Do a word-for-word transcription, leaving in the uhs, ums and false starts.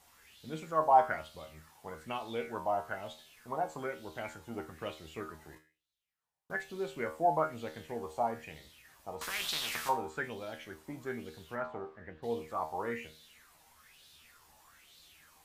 And this is our bypass button. When it's not lit, we're bypassed. And when that's lit, we're passing through the compressor circuitry. Next to this, we have four buttons that control the side chain. Now the side chain is part of the signal that actually feeds into the compressor and controls its operation.